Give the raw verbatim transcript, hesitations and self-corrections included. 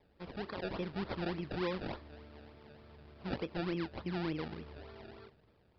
Atunci au serviciu religioși, este cumenit numele Lui.